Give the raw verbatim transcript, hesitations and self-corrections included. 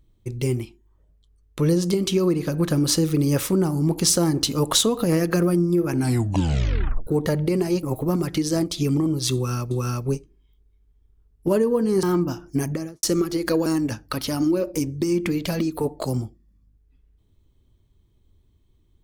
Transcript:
eddene. Pulezidenti Yoweri Kaguta Museveni yafuna omukisa nti okusooka yayagalwa nnyo bannayuganda kw'otadde naye okubamatiza nti ye mununuzi waabwe. Waliwo n'ensamba naddala ssemateeka wa Uganda kati amuwe ebbeeto eritaliiko kkomo.